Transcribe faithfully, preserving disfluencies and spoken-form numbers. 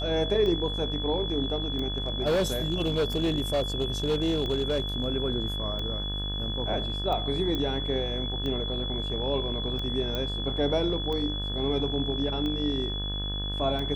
Eh, te hai dei bozzetti pronti, ogni tanto ti metti a fare dei adesso bozzetti. Adesso ti giuro metto lì e li faccio perché se li avevo quelli vecchi ma li voglio rifare, dai. È un po' eh ci sta, così vedi anche un pochino le cose come si evolvono, cosa ti viene adesso, perché è bello poi, secondo me dopo un po' di anni, fare anche